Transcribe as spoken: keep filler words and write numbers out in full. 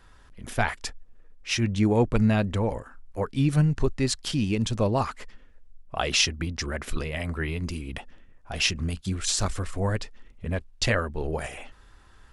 In fact, should you open that door, or even put this key into the lock, I should be dreadfully angry indeed. I should make you suffer for it in a terrible way.